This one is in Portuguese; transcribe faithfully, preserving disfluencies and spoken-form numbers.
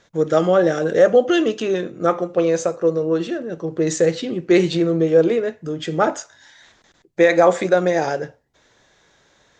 Vou dar uma olhada. É bom pra mim que não acompanhei essa cronologia, né? Acompanhei certinho, me perdi no meio ali, né? Do Ultimato. Pegar o fim da meada.